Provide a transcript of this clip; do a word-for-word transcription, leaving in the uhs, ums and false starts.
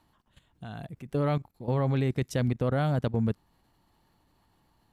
Uh, kita orang orang boleh kecam kita orang ataupun bet-